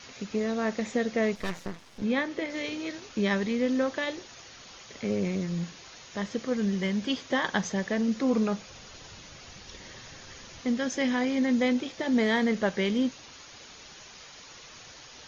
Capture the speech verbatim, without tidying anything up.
que quedaba acá cerca de casa. Y antes de ir y abrir el local, eh, pasé por el dentista a sacar un turno. Entonces ahí en el dentista me dan el papelito